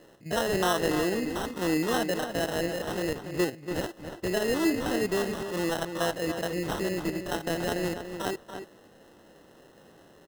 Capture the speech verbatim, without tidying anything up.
Dall'Avelun, una della Zucca, e dalle onde di dodici con la dedicata